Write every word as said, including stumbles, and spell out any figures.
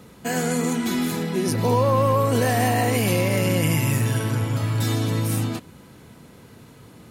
Is all I